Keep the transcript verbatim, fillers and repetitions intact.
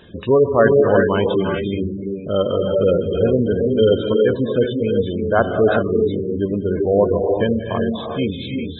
glorified the Almighty being uh, uh, the heaven and earth for every such angel. That person will be given the reward of ten times each.